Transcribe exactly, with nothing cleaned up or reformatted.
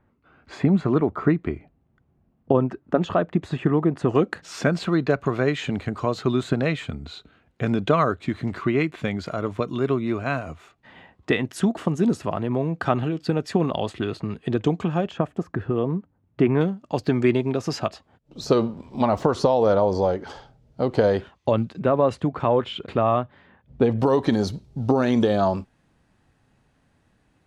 Seems a little creepy. Und dann schreibt die Psychologin zurück: Sensory deprivation can cause hallucinations. In the dark, you can create things out of what little you have. Der Entzug von Sinneswahrnehmung kann Halluzinationen auslösen. In der Dunkelheit schafft das Gehirn Dinge aus dem wenigen, das es hat. So when I first saw that, I was like, okay. Und da war Stu Couch klar. They've broken his brain down.